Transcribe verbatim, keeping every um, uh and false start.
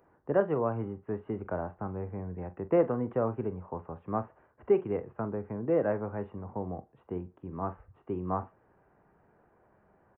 で、ラジオは平日しちじからスタンド エフエム でやってて、土日はお昼に放送します。不定期でスタンド エフエム でライブ配信の方もしていきます。しています。